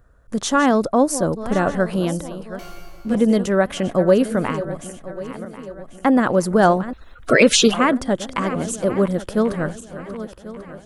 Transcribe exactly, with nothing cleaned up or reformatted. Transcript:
The child also put out her hand, but in the direction away from Agnes. And that was well, for if she had touched Agnes, it would have killed her.